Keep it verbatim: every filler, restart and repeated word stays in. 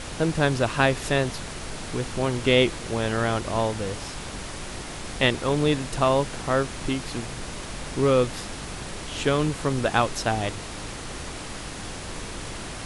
Sometimes a high fence with one gate went around all this, and only the tall carved peaks of roofs shone from the outside.